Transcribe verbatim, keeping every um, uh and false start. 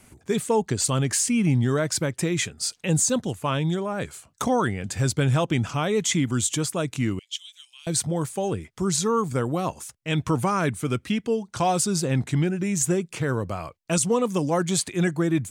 They focus on exceeding your expectations and simplifying your life. Corient has been helping high achievers just like you enjoy their lives more fully, preserve their wealth, and provide for the people, causes, and communities they care about. As one of the largest integrated